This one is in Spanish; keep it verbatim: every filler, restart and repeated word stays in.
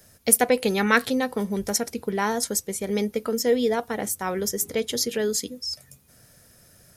Esta pequeña máquina con juntas articuladas fue especialmente concebida para establos estrechos y reducidos.